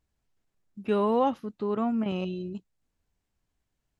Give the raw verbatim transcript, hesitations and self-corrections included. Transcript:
Yo a futuro me,